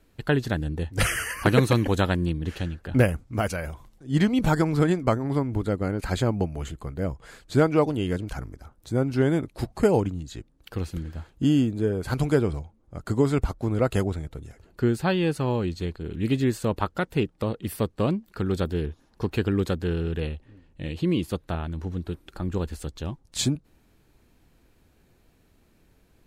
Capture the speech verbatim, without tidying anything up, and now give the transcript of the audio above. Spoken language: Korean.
헷갈리질 않는데 네. 박영선 보좌관님 이렇게 하니까. 네, 맞아요. 이름이 박영선인 박영선 보좌관을 다시 한번 모실 건데요. 지난주하고는 얘기가 좀 다릅니다. 지난주에는 국회 어린이집. 그렇습니다. 이 이제 산통 깨져서 그것을 바꾸느라 개고생했던 이야기. 그 사이에서 이제 그 위기질서 바깥에 있더, 있었던 근로자들, 국회 근로자들의 음. 힘이 있었다는 부분도 강조가 됐었죠. 진